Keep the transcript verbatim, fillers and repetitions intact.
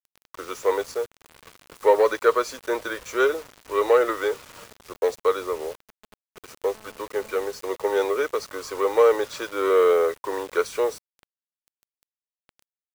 que je sois médecin. Il faut avoir des capacités intellectuelles vraiment élevées. Je ne pense pas les avoir. Je pense plutôt qu'infirmier, ça me conviendrait parce que c'est vraiment un métier de communication.